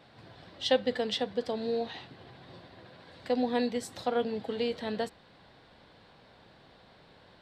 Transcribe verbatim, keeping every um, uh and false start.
شاب كان شاب طموح كمهندس، تخرج من كلية هندسة